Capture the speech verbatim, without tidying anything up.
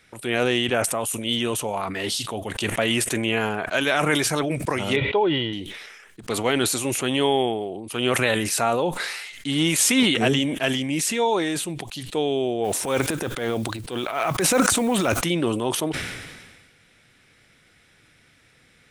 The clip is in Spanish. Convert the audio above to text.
oportunidad de ir a Estados Unidos o a México o cualquier país, tenía a, a realizar algún Ajá. proyecto y, y pues bueno, este es un sueño, un sueño realizado. Y sí, Ok. al, in- al inicio es un poquito fuerte, te pega un poquito, a a pesar que somos latinos, ¿no? Somos